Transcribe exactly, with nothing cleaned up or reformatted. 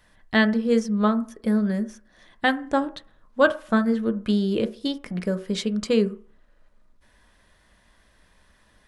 and his month's illness, and thought what fun it would be if he could go fishing too.